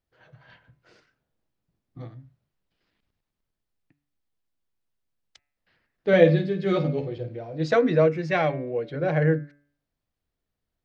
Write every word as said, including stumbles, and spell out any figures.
嗯，对，就就就有很多回旋镖。就相比较之下，我觉得还是